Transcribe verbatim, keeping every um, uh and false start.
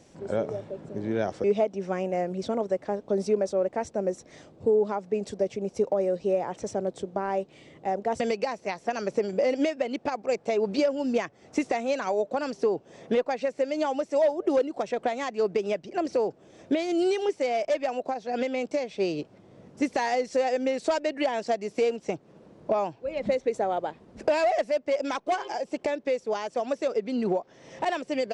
Uh, it's really affected. You heard Divine, um, he's one of the consumers or the customers who have been to the Trinity Oil here at Sesano to buy um, gas. Me gas ya sana me se me be nipa brete obi ehun mi a sister hin na wo konam so me kwahwe se me nya o se o wudi oni kwahwe kra nya de obenya bi nam so me ni mu se e bia mo kwahwe me mente hwe sister me so abeduru answer the same thing. Wow. Where your first place awaba? Where your first place? Makwa second place was almost a bit new. And I'm saying